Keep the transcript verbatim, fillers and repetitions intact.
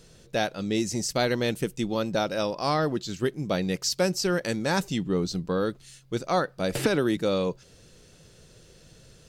That Amazing Spider-Man fifty-one dot L R, which is written by Nick Spencer and Matthew Rosenberg, with art by Federico